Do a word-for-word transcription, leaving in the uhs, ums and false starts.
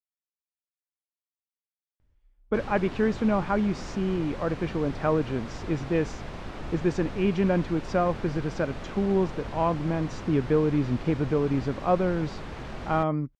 But I'd be curious to know how you see artificial intelligence. Is this, is this an agent unto itself? Is it a set of tools that augments the abilities and capabilities of others? Um,